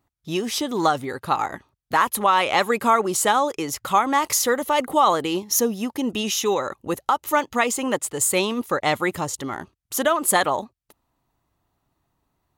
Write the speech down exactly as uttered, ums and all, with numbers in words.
You should love your car. That's why every car we sell is CarMax certified quality, so you can be sure with upfront pricing that's the same for every customer. So don't settle.